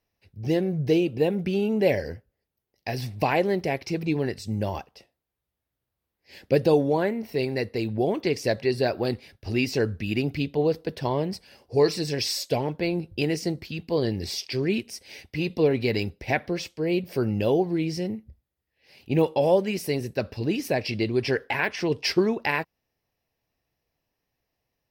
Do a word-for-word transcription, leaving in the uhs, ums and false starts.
them they them being there as violent activity when it's not. But the one thing that they won't accept is that when police are beating people with batons, horses are stomping innocent people in the streets, people are getting pepper sprayed for no reason. You know, all these things that the police actually did, which are actual true acts